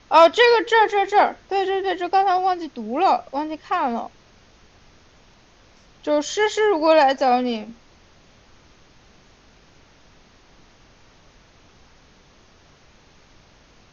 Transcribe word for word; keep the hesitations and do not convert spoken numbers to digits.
哦，这个这儿这儿这儿，对对对，这刚才忘记读了，忘记看了。就诗诗如果来找你。